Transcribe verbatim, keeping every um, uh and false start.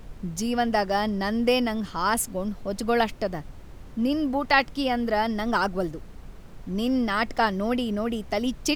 ಜೀವನ್ದಾಗ ನಂದೇ ನಂಗ್ ಹಾಸ್ಗೊಂಡ್ ಹೊಚಗೊಳಷ್ಟದ, ನಿನ್ ಬೂಟಾಟ್ಕಿ ಅಂದ್ರ ನಂಗ್ ಆಗ್ವಲ್ದು. ನಿನ್ ನಾಟ್ಕಾ ನೋಡಿ ನೋಡಿ ತಲಿ ಚಿಟ್.